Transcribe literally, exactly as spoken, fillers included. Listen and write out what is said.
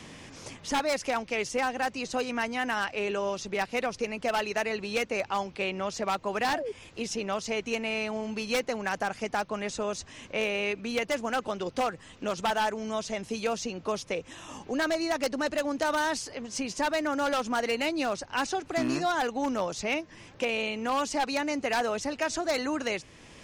Sabes que aunque sea gratis hoy y mañana, eh, los viajeros tienen que validar el billete, aunque no se va a cobrar, y si no se tiene un billete, una tarjeta con esos eh, billetes, bueno, el conductor nos va a dar uno sencillo sin coste. Una medida que tú me preguntabas si saben o no los madrileños, ha sorprendido mm. a algunos, ¿eh? que no se habían enterado. Es el caso de Lourdes.